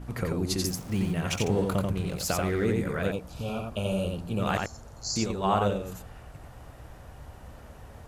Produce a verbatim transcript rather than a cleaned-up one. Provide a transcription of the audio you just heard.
Aramco, which is the national oil company of Saudi Arabia, right? Yeah. And, you know, I see a lot of